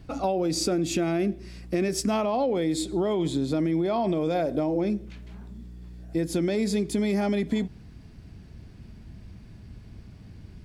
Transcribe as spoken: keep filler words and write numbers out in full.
always sunshine, and it's not always roses. I mean, we all know that, don't we? It's amazing to me how many people